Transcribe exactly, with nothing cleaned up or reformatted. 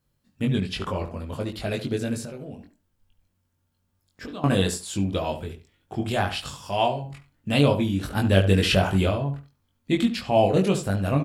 نمیدونه چه کار کنه، میخواد یک کلکی بزنه سر اون. چو دانست سودابه کو گشت خوار، نیاویخت اندر دل شهریار. یکی چاره جست اندر آن